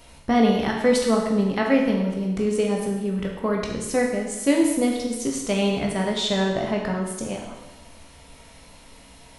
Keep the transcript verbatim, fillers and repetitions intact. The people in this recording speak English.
Benny, at first welcoming everything with the enthusiasm he would accord to a circus, soon sniffed his disdain as at a show that had gone stale.